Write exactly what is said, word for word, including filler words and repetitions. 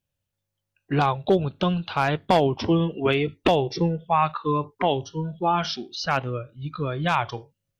朗贡灯台报春为报春花科报春花属下的一个亚种。